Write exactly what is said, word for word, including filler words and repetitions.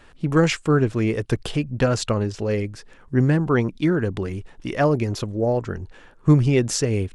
He brushed furtively at the caked dust on his legs, remembering irritably the elegance of Waldron, whom he had saved,